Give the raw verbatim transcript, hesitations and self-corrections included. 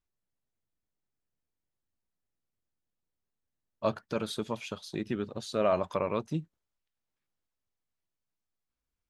اكتر صفة في شخصيتي بتأثر على قراراتي؟